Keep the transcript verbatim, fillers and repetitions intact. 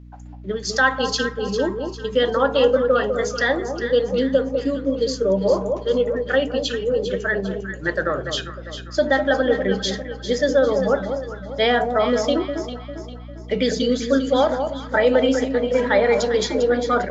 It will start teaching to you. If you are not able to understand, you can give the cue to this robot, then it will try teaching you in different methodology. So that level it reached. This is a robot. They are promising. It is useful for primary, secondary, higher education, even for